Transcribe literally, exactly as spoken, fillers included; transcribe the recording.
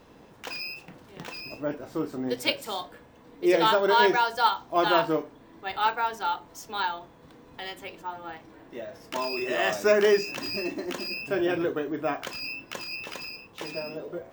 Yeah. I've read, I saw this on the The internet. TikTok. It's yeah, like is that what it eyebrows is? up. Eyebrows no. up. Wait, eyebrows up, smile, and then take your phone away. Yeah, smile with your eyes. Yes, there it is. Turn your head a little bit with that. Chin down a little bit.